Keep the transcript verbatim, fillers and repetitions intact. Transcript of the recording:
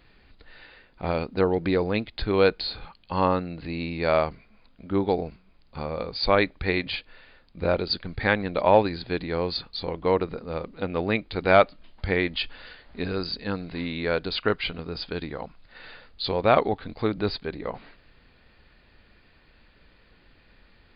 Uh, there will be a link to it on the uh, Google uh, site page that is a companion to all these videos. So go to the, uh, and the link to that page is in the uh, description of this video. So that will conclude this video.